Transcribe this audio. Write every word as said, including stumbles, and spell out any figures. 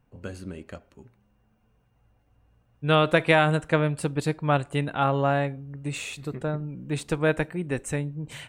Bez make-upu. No tak já hnedka vím, co by řekl Martin, ale když to, ten, když to bude takový decentní,